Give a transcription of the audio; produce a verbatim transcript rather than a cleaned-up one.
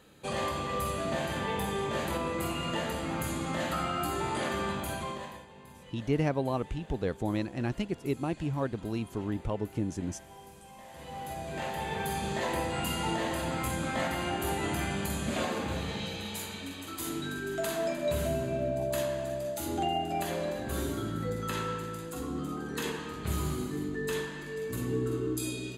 He did have a lot of people there for me, and, and I think it's, it might be hard to believe for Republicans in this.